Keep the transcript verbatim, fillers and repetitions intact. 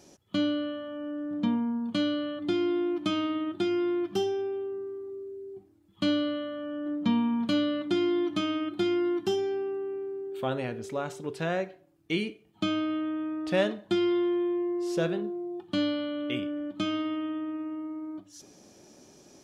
Finally, I have this last little tag, eight, ten, seven, eight.